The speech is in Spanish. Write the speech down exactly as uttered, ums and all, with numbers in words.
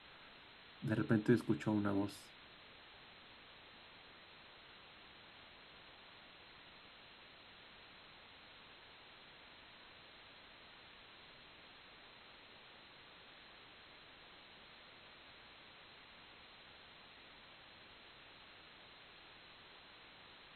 De repente escuchó una voz.